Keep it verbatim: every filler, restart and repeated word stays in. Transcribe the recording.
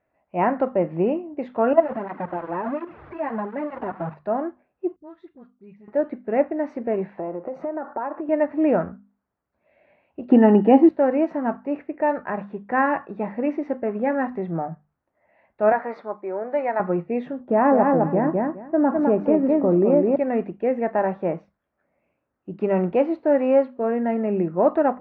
εάν το παιδί δυσκολεύεται να καταλάβει τι αναμένεται από αυτόν ή πώς υποτίθεται ότι πρέπει να συμπεριφέρεται σε ένα πάρτι γενεθλίων. Οι κοινωνικές ιστορίες αναπτύχθηκαν αρχικά για χρήση σε παιδιά με αυτισμό. Τώρα χρησιμοποιούνται για να βοηθήσουν και άλλα, άλλα παιδιά, παιδιά με μαθησιακές δυσκολίες και νοητικές διαταραχές. Οι κοινωνικές ιστορίες μπορεί να είναι λιγότερο